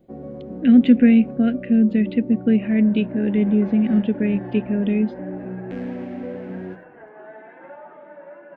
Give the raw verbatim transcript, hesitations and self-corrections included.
Algebraic block codes are typically hard-decoded using algebraic decoders.